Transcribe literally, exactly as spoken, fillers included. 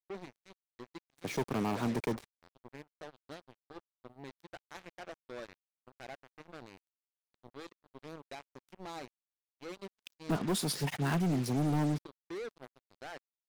Shukran على حد كده. Orientação usando por medida arrecadatória, com caráter permanente. O governo o governo gasta demais e é ineficiente. لا بص اصل احنا عادي من زمان اللي هو